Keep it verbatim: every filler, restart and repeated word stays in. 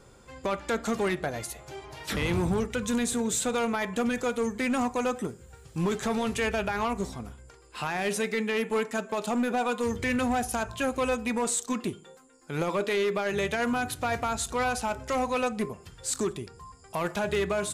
প্ৰত্যক্ষ কৰি পেলাইছে। এই মুহূৰ্তত জনাইছো উচ্চতৰ মাধ্যমিকত উত্তীৰ্ণসকলক লৈ মুখ্যমন্ত্ৰীৰ এটা ডাঙৰ ঘোষণা। হায়াৰ ছেকেণ্ডাৰী পৰীক্ষাত প্ৰথম বিভাগত উত্তীৰ্ণ হোৱা ছাত্ৰসকলক দিব স্কুটি। লগতে এইবাৰ লেটাৰ মাৰ্কছ পাই পাছ কৰা ছাত্ৰসকলক দিব স্কুটি। অৰ্থাৎ এইবাৰ